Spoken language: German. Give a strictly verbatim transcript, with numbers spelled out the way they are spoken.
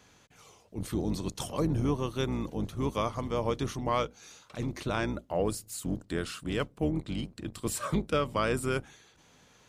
Und für unsere treuen Hörerinnen und Hörer haben wir heute schon mal einen kleinen Auszug. Der Schwerpunkt liegt interessanterweise